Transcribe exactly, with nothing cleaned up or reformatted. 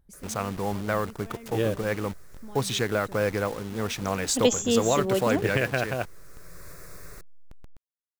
san an dom leir quick focus go eglam post she leir go egg out and you're she non stop it so water to five yeah